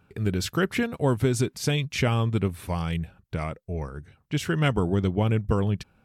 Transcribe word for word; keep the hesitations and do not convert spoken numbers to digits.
in the description or visit s t john the divine dot org. Just remember, we're the one in Burlington.